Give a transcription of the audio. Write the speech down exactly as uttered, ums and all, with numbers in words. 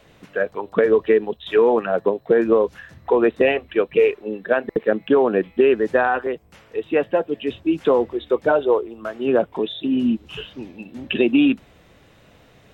con quello che emoziona, con quello, con l'esempio che un grande campione deve dare, eh, sia stato gestito in questo caso in maniera così incredibile.